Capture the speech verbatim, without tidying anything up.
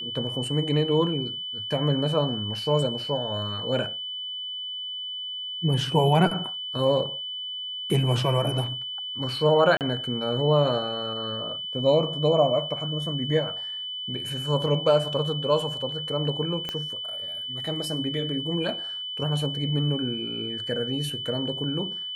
انت بال خمسمية جنيه دول تعمل مثلا مشروع زي مشروع آه، ورق. مشروع ورق؟ اه. ايه المشروع الورق ده؟ مشروع ورق انك ان هو آه، تدور تدور على اكتر حد مثلا بيبيع ب- في فترات بقى، فترات الدراسة وفترات الكلام ده كله، تشوف آه، مكان مثلا بيبيع بالجملة، تروح مثلا تجيب منه الكراريس والكلام ده كله،